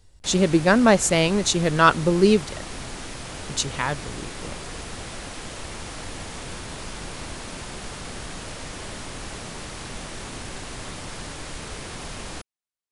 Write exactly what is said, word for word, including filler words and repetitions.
She had begun by saying that she had not believed it, but she had believed it.